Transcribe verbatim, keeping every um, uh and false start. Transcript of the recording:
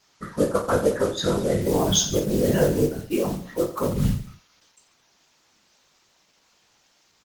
fue capaz de causarle una sobrevivir a la violación, fue como